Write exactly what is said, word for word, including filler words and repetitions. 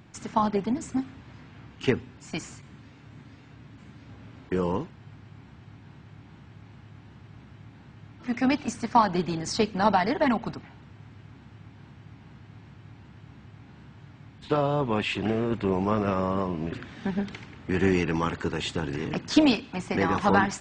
İstifa dediniz mi? Kim? Siz. Yo. Hükümet istifa dediğiniz şeklinde haberleri ben okudum. Dağ başını duman almış. Hı hı. Yürüyelim arkadaşlar diye. E, kimi mesela Megafon... haber